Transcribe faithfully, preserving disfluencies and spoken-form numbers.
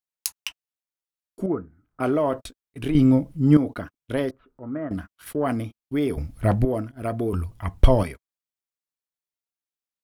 kuon, alot, ring'o, nyuka, rech, omena, fwani, wiu, rabuon, rabolo, apoyo.